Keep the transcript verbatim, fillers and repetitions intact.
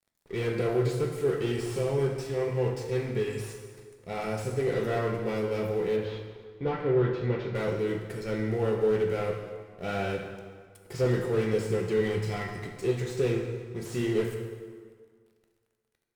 And uh, we'll just look for a solid two-on-hole ten base, uh, something around my level-ish. I'm not going to worry too much about loop, because I'm more worried about, because uh, I'm recording this and not doing an attack. It's interesting and seeing if